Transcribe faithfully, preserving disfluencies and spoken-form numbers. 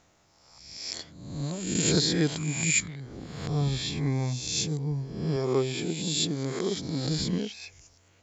Следующее всему всему я боюсь очень сильно, просто до смерти.